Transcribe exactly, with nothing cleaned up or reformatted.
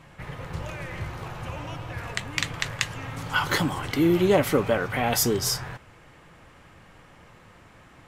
Oh, come on, dude. You gotta throw better passes.